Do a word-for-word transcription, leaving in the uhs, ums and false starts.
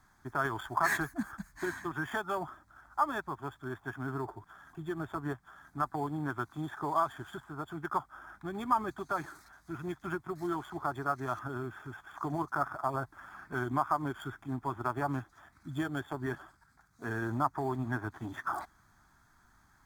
Witają słuchaczy, tych, którzy siedzą, a my po prostu jesteśmy w ruchu. Idziemy sobie na Połoninę Wetlińską, a się wszyscy zaczęli, tylko no nie mamy tutaj, już niektórzy próbują słuchać radia w, w komórkach, ale machamy wszystkim, pozdrawiamy. Idziemy sobie na Połoninę Wetlińską.